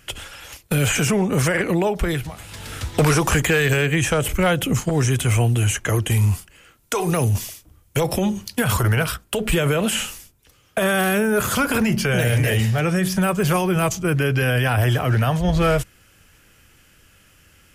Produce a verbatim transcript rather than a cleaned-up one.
uh, seizoen verlopen is. Maar op bezoek gekregen Richard Spruit, voorzitter van de Scouting Tono. Welkom. Ja, goedemiddag. Top jij wel eens? Uh, gelukkig niet. Uh, nee, nee. nee. Maar dat heeft inderdaad, is wel inderdaad de, de, de ja, hele oude naam van onze